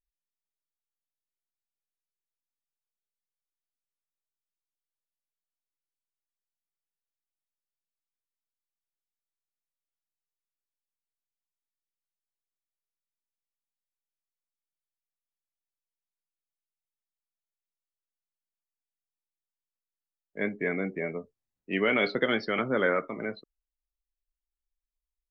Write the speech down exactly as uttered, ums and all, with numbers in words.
Entiendo, entiendo. Y bueno, eso que mencionas de la edad también es